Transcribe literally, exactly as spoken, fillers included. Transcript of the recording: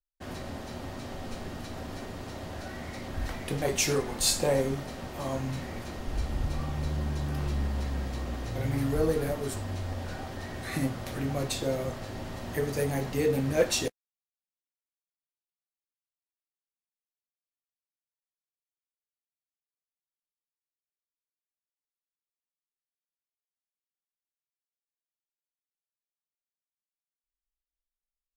to make sure it would stay. Um, but I mean, really, that was pretty much uh, everything I did in a nutshell.